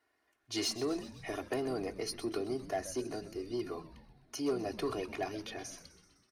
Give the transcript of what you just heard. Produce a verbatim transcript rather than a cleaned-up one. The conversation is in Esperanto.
Ĝis nun Herbeno ne estu doninta signon de vivo; tio nature klariĝas.